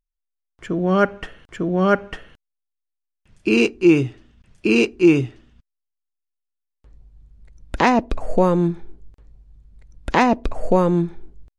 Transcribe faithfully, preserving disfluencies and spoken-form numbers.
To what? To what? E-e, e-e. Pepchłam, pepchłam.